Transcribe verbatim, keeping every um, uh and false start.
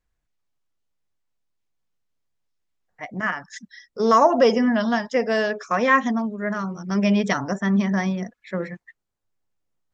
哎，那是老北京人了，这个烤鸭还能不知道吗？能给你讲个三天三夜的，是不是？